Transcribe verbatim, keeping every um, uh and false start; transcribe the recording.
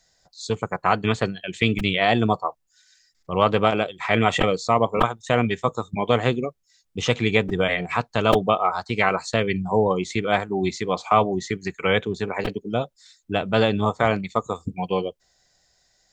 تصرف لك هتعدي مثلا ألفين جنيه اقل مطعم. فالوضع بقى لا، الحياه المعيشيه بقت صعبه، فالواحد فعلا بيفكر في موضوع الهجره بشكل جدي بقى. يعني حتى لو بقى هتيجي على حساب ان هو يسيب اهله ويسيب اصحابه ويسيب ذكرياته ويسيب الحاجات دي كلها، لا، بدأ ان هو فعلا يفكر في الموضوع ده.